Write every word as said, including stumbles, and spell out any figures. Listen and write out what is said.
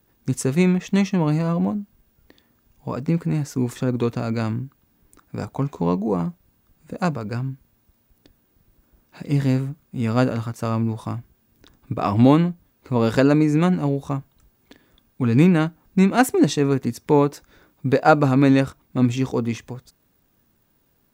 ניצבים שני שומרי הארמון. רועדים קני הסוף של גדות האגם, והכל כה רגוע, ואבא גם. הערב ירד על חצר המלוכה. בארמון כבר החלה מזמן ארוחה. ולנינה נמאס מלשבת לצפות, באבא המלך ממשיך עוד לשפוט.